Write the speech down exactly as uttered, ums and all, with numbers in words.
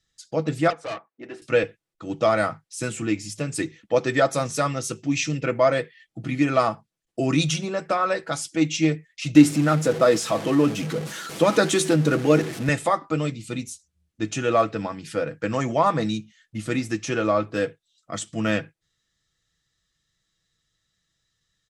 Poate viața e despre căutarea sensului existenței. Poate viața înseamnă să pui și o întrebare cu privire la originile tale ca specie și destinația ta eschatologică. Toate aceste întrebări ne fac pe noi diferiți de celelalte mamifere. Pe noi oamenii diferiți de celelalte, aș spune,